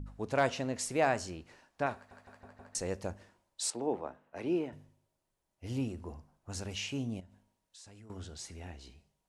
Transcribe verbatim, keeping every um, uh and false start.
утраченных связей. Так, это слово «ре-лиго» – возвращение союза связей.